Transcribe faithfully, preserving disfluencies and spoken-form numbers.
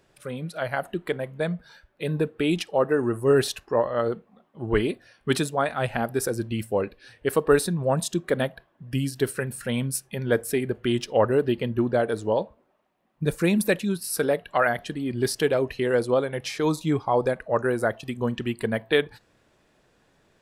frames, I have to connect them in the page order reversed pro uh, way, which is why I have this as a default. If a person wants to connect these different frames in, let's say, the page order, they can do that as well. The frames that you select are actually listed out here as well, and it shows you how that order is actually going to be connected.